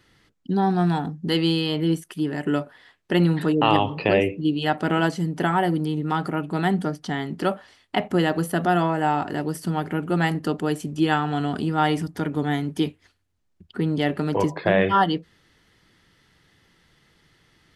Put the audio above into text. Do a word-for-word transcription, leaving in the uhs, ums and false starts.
No, no, no, devi, devi scriverlo. Prendi un foglio Ah, ok. bianco e scrivi la parola centrale, quindi il macro argomento al centro, e poi da questa parola, da questo macro argomento, poi si diramano i vari sottoargomenti. Quindi argomenti Ok. secondari.